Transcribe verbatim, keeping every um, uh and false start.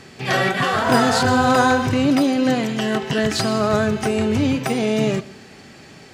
Prashanti Nilaya Prashanti నికేతన